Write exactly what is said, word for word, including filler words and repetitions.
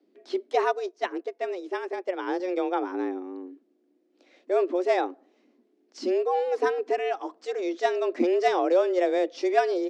깊게 하고 있지 않기 때문에 이상한 생각들이 많아지는 경우가 많아요. 여러분 보세요. 진공 상태를 억지로 유지하는 건 굉장히 어려운 일이에요. 왜? 주변이